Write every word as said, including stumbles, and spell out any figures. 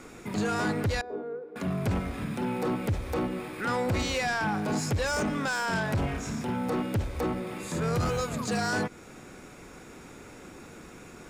Done yet? No, we are stone minds full of time.